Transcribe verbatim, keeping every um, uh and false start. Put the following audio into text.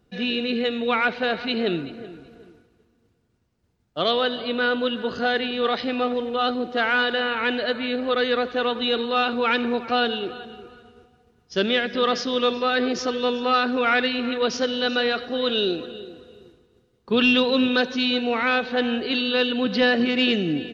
دينهم وعفافهم. روى الإمام البخاري رحمه الله تعالى عن أبي هريرة رضي الله عنه قال: سمعت رسول الله صلى الله عليه وسلم يقول: كل أمتي معافى إلا المجاهرين.